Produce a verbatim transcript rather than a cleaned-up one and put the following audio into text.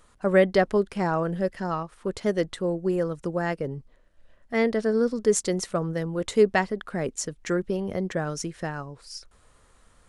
A red-dappled cow and her calf were tethered to a wheel of the wagon, and at a little distance from them were two battered crates of drooping and drowsy fowls.